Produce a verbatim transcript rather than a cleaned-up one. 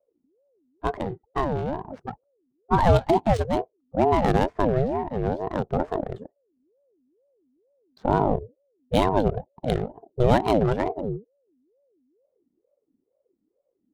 Okay. Oh, yeah. Well, I heard of it. We had it last time we were here, and it was an outdoor fundraiser. So, yeah, it was, you know, we went in, it was right.